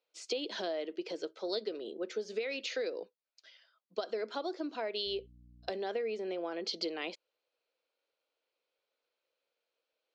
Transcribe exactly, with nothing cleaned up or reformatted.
statehood because of polygamy, which was very true. But the Republican Party, another reason they wanted to deny